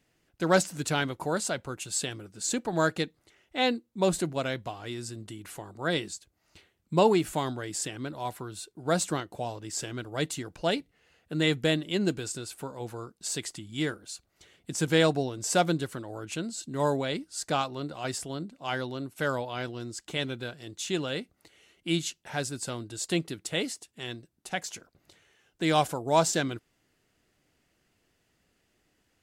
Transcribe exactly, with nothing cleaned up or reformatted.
The rest of the time, of course, I purchase salmon at the supermarket, and most of what I buy is indeed farm-raised. Mowi farm-raised salmon offers restaurant-quality salmon right to your plate, and they have been in the business for over sixty years. It's available in seven different origins: Norway, Scotland, Iceland, Ireland, Faroe Islands, Canada, and Chile. Each has its own distinctive taste and texture. They offer raw salmon